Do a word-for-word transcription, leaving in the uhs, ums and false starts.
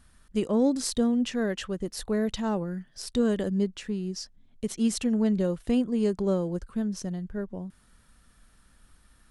The old stone church with its square tower stood amid trees, its eastern window faintly aglow with crimson and purple.